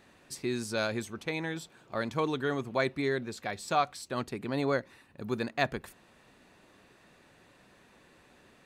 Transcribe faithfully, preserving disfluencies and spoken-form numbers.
His uh, his retainers are in total agreement with Whitebeard. This guy sucks. Don't take him anywhere. With an epic